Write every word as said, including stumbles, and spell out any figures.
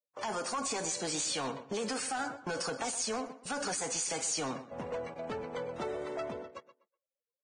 À votre entière disposition. Les dauphins, notre passion, votre satisfaction.